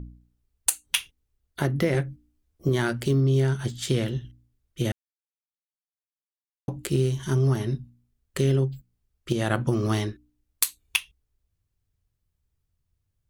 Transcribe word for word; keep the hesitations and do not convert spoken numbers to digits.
Adek nyaki mia achiel piero ki ang'wen kelo piero abong'wen.